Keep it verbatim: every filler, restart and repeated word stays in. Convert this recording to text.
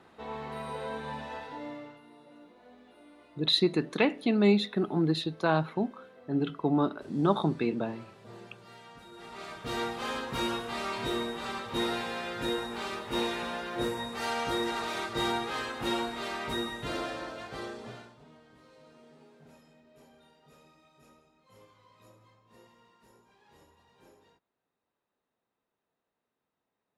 Er zitten trettjin minsken om dizze tafel en er komme noch in pear bij.